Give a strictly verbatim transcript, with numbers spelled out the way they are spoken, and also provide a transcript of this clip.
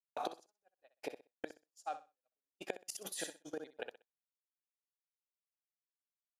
Thunderdeck è responsabile della politica di istruzione superiore.